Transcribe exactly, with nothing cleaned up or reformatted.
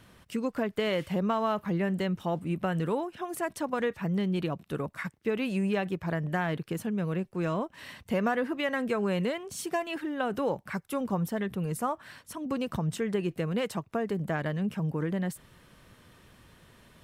귀국할 때 대마와 관련된 법 위반으로 형사처벌을 받는 일이 없도록 각별히 유의하기 바란다 이렇게 설명을 했고요. 대마를 흡연한 경우에는 시간이 흘러도 각종 검사를 통해서 성분이 검출되기 때문에 적발된다라는 경고를 내놨습니다.